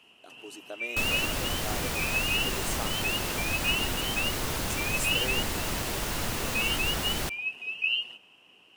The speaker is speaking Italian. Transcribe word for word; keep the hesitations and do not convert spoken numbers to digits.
appositamente del sangue sinistre.